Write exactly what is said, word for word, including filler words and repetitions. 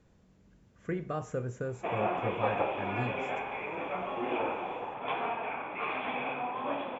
Free bus services were provided at least.